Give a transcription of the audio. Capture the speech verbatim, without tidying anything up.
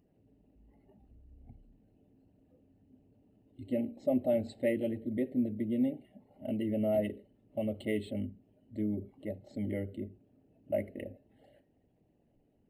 You can sometimes fail a little bit in the beginning, and even I on occasion do get some jerky like that.